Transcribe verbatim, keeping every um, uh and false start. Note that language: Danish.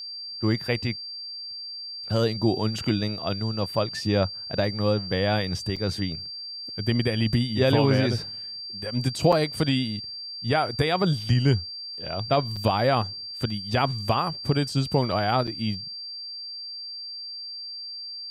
du ikke rigtig havde en god undskyldning, og nu når folk siger, at der ikke er noget værre end stikkersvin. Det er mit alibi. Ja, lige præcis. Det. Jamen, det tror jeg ikke, fordi jeg, da jeg var lille, ja. der var jeg, fordi jeg var på det tidspunkt, og jeg er i